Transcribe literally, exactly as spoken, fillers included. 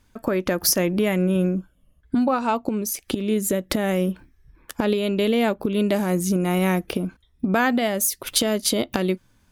Kwa itakusaidia nini? Mbwa hakumsikiliza tai. Aliendelea kulinda hazina yake. Baada ya siku chache